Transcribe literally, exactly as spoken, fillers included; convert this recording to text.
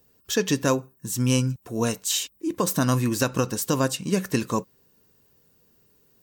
Przeczytał zmień płeć i postanowił zaprotestować jak tylko